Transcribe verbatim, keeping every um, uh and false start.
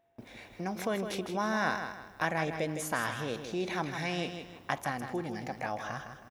น้องเฟิร์นคิดว่าอะไรเป็นสาเหตุที่ทำให้อาจารย์พูดอย่างนั้นกับเราคะ